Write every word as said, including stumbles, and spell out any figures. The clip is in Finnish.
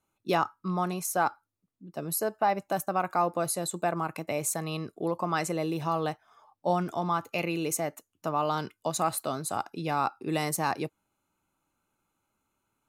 Ja monissa tämmöisissä päivittäistavarakaupoissa ja supermarketeissa niin ulkomaiselle lihalle on omat erilliset tavallaan osastonsa ja yleensä jo